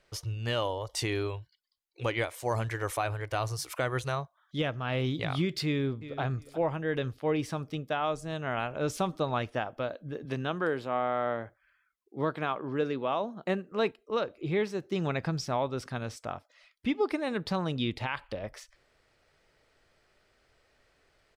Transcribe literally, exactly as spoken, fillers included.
nil to what, you're at four hundred or five hundred thousand subscribers now? Yeah, my yeah. YouTube, I'm four hundred forty something thousand or something like that. But the, the numbers are working out really well. And like, look, here's the thing when it comes to all this kind of stuff. People can end up telling you tactics.